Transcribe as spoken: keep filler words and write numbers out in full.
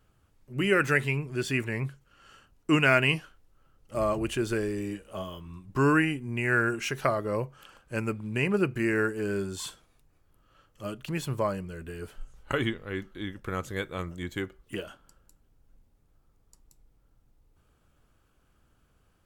We are drinking this evening Unani, uh, which is a um, brewery near Chicago. And the name of the beer is... Uh, give me some volume there, Dave. Are you, are you, are you pronouncing it on YouTube? Yeah.